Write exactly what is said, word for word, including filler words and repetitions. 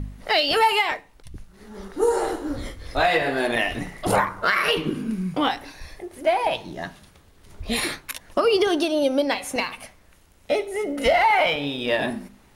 Hey, get back here! Wait a minute. What? It's day. Yeah. What were you doing getting your midnight snack? It's a day.